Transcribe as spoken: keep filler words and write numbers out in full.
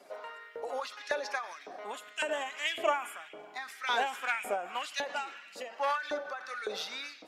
O hospital está onde? O hospital é em França. Em França? É em França. Não está de polipatologia